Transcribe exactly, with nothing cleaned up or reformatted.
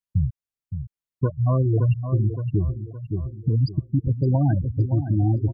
For our Lord, for us to keep us alive, to keep us alive.